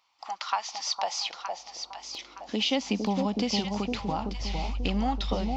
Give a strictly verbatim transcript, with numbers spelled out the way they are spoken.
Contrastes spatiaux. Richesse et pauvreté se côtoient et montrent